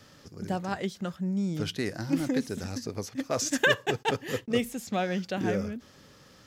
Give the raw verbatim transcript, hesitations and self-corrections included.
Da war ich noch nie. Verstehe. Ah, na bitte, da hast du was verpasst. Nächstes Mal, wenn ich daheim ja. bin.